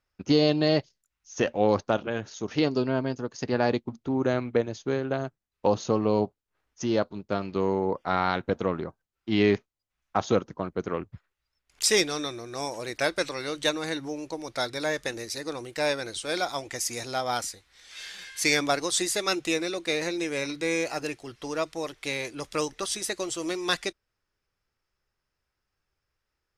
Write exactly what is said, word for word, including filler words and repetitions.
tiene, se- o está resurgiendo nuevamente lo que sería la agricultura en Venezuela, o solo sigue apuntando al petróleo y a suerte con el petróleo. Sí, no, no, no, no. Ahorita el petróleo ya no es el boom como tal de la dependencia económica de Venezuela, aunque sí es la base. Sin embargo, sí se mantiene lo que es el nivel de agricultura porque los productos sí se consumen más que